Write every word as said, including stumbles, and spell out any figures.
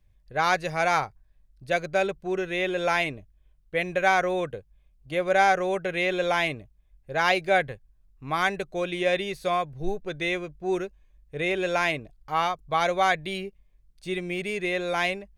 Rajhara, Jagdalpur rail line, Pendra road, Gevra road rail line, Raigarh, Mand colliery सँ Bhupdeopur rail line आ Barwadih Chirmiri rail line